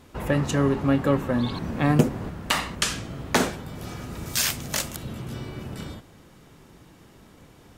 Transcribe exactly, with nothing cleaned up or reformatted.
Adventure with my girlfriend and